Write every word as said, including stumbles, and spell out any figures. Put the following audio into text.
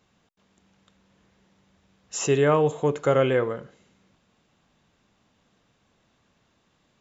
сериал ход королевы